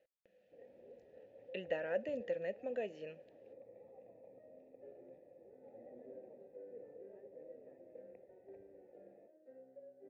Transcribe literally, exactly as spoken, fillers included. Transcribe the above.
эльдорадо интернет-магазин.